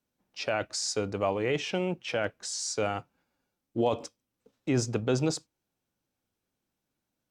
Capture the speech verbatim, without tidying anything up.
checks uh, the valuation, checks uh, what is the business